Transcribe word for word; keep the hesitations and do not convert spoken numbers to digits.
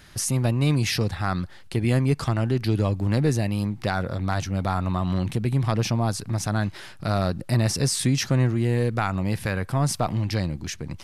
و نمیشد هم که بیایم یه کانال جداگونه بزنیم در مجموعه برنامه‌مون که بگیم حالا شما از مثلا ان اس اس سویچ کنین روی برنامه فرکانس و اونجا اینو گوش بدین.